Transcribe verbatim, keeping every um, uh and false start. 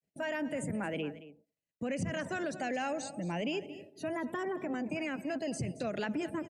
Farantes en Madrid. Por esa razón, los tablaos de Madrid son la tabla que mantiene a flote el sector, la pieza